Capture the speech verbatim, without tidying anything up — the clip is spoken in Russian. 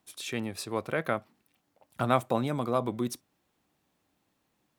в течение всего трека, она вполне могла бы быть